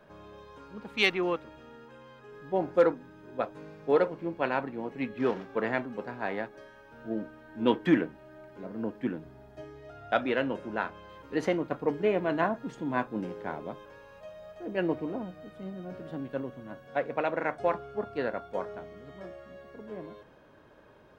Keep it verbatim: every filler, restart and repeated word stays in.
Muita fia de outro. Bom, pero agora eu tenho uma palavra de outro idioma. Por exemplo, botar aí um notulen. A palavra notulen. Tá virando notular. Mas aí não tem problema, não acostumar com ele, cava. Tá virando notular. Não tem que se notular. A palavra rapport, por que rapport? Não tem problema.